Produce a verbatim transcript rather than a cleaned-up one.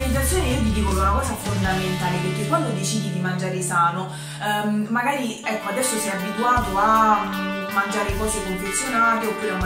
Io ti dico una cosa fondamentale, perché quando decidi di mangiare sano, ehm, magari ecco adesso sei abituato a mangiare cose confezionate oppure a